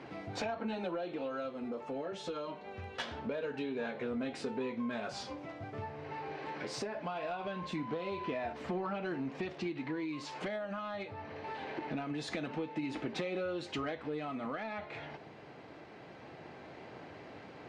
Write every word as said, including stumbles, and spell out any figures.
It's happened in the regular oven before, so better do that because it makes a big mess. I set my oven to bake at four hundred fifty degrees Fahrenheit, and I'm just going to put these potatoes directly on the rack.